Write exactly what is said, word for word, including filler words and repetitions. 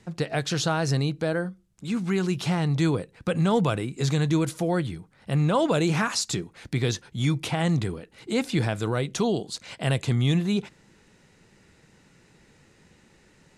Have to exercise and eat better? You really can do it, but nobody is going to do it for you. And nobody has to, because you can do it if you have the right tools and a community